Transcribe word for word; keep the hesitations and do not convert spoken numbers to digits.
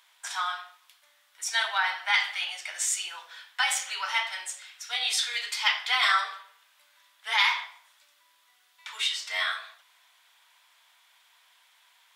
time. There's no way that thing is going to seal. Basically what happens is when you screw the tap down, that pushes down.